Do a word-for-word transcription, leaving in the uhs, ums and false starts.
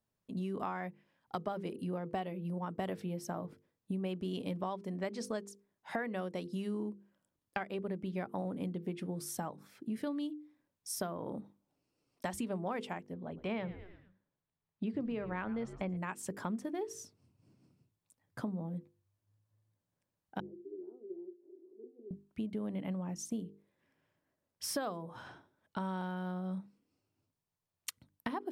You are above it. You are better. You want better for yourself. You may be involved in that. Just lets her know that you are able to be your own individual self. You feel me? So that's even more attractive. Like, damn, you can be around this and not succumb to this? Come on. Uh, be doing in N Y C. So, uh, I have a